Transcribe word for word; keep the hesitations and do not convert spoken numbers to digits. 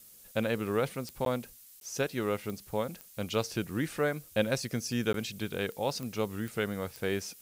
Enable the reference point, set your reference point, and just hit reframe. And as you can see, DaVinci did an awesome job reframing my face